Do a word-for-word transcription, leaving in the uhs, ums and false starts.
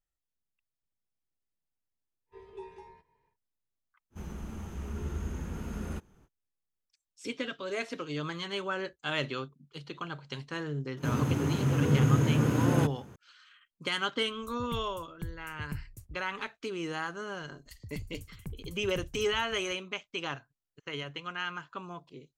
Sí, te lo podría decir porque yo mañana igual, a ver, yo estoy con la cuestión esta del, del trabajo que te dije, pero ya no tengo, ya no tengo la gran actividad divertida de ir a investigar. O sea, ya tengo nada más como que